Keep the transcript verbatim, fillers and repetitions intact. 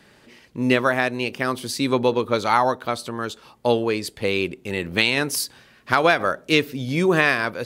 Never had any accounts receivable because our customers always paid in advance. However, if you have a